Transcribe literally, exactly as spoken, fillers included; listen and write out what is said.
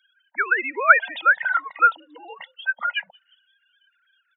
Your lady wife is like to have a pleasant lord, said Merchant.